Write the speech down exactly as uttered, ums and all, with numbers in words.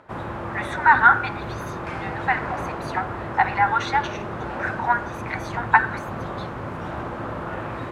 Le sous-marin bénéficie d'une nouvelle conception avec la recherche d'une plus grande discrétion acoustique.